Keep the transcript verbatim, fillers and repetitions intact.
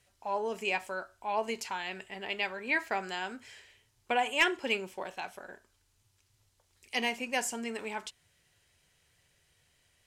all of the effort all the time and I never hear from them, but I am putting forth effort. And I think that's something that we have to